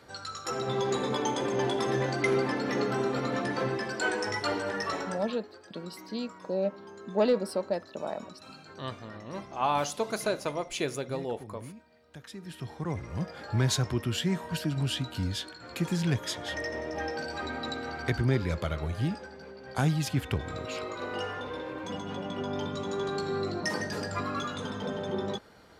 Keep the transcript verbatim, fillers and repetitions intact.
Может привести к более высокой открываемости. Угу. А что касается вообще заголовков? Ταξίδι στο χρόνο μέσα από τους ήχους της μουσικής και τις λέξεις. Επιμέλεια παραγωγή Άγης Γυφτόπουλος.